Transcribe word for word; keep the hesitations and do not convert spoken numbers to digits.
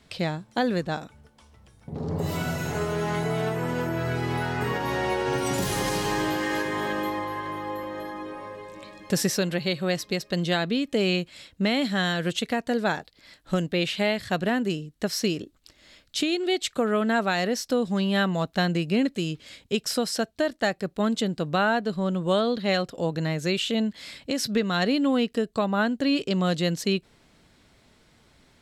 क्या अलविदा। ਤੁਸੀਂ ਸੁਣ ਰਹੇ ਹੋ ਐਸ ਪੀ ਐਸ ਪੰਜਾਬੀ ਤੇ ਮੈਂ ਹਾਂ ਰੁਚਿਕਾ ਤਲਵਾਰ। ਹੁਣ ਪੇਸ਼ ਹੈ ਖਬਰਾਂ ਦੀ ਤਫਸੀਲ। ਚੀਨ ਵਿੱਚ ਕੋਰੋਨਾ ਵਾਇਰਸ ਤੋਂ ਹੋਈਆਂ ਮੌਤਾਂ ਦੀ ਗਿਣਤੀ ਇੱਕ ਸੌ ਸੱਤਰ ਤੱਕ ਪਹੁੰਚਣ ਤੋਂ ਬਾਅਦ ਹੁਣ ਵਰਲਡ ਹੈਲਥ ਆਰਗੇਨਾਈਜੇਸ਼ਨ ਇਸ ਬਿਮਾਰੀ ਨੂੰ ਇੱਕ ਕੌਮਾਂਤਰੀ ਐਮਰਜੈਂਸੀ